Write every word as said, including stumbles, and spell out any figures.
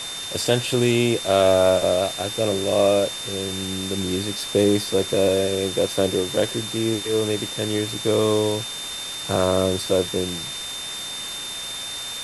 Essentially, uh, I've done a lot in the music space. Like I got signed to a record deal maybe ten years ago. Um, so I've been